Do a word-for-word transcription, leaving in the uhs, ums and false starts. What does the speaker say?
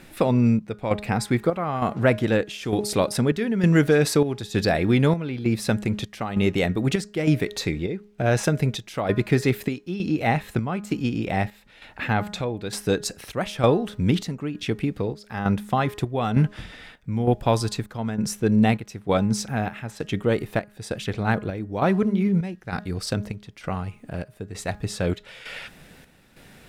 On the podcast, we've got our regular short slots and we're doing them in reverse order today. We normally leave something to try near the end, but we just gave it to you, uh, something to try, because if the E E F, the mighty E E F, have told us that threshold, meet and greet your pupils, and five to one, more positive comments than negative ones, uh, has such a great effect for such little outlay, why wouldn't you make that your something to try uh, for this episode?